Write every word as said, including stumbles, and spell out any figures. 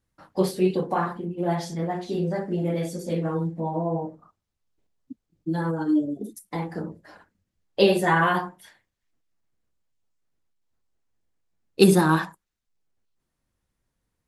costruito parti diverse della chiesa, quindi adesso sembra un po' una- ecco, esatto, esatto.